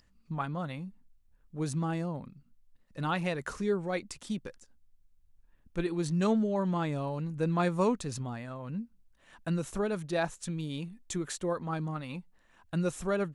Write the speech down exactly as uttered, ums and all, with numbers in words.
My money was my own, and I had a clear right to keep it. But it was no more my own than my vote is my own, and the threat of death to me to extort my money, and the threat of